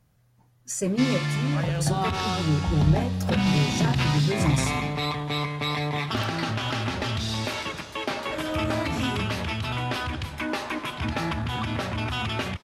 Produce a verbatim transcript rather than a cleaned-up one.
Ces miniatures sont attribuées au maître de Jacques de Besançon.